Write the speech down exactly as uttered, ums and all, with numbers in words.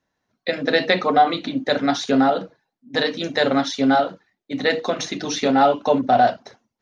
En dret econòmic internacional, dret internacional i dret constitucional comparat.